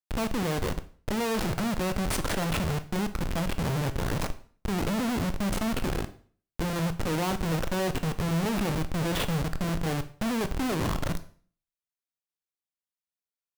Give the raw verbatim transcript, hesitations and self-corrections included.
Calculated. There is an unbroken succession of new professional networks who immediately thank you. You will to want to encourage and immediately position the company under the P R.